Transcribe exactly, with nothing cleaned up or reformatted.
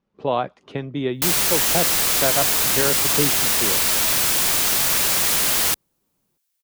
plot can be a useful test setup verification tool.